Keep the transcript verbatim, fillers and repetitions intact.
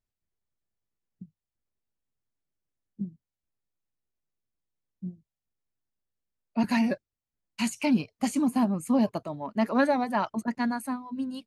うん、うん。わかる。確かに。私も多分そうやったと思う。なんかわざわざお魚さんを見に行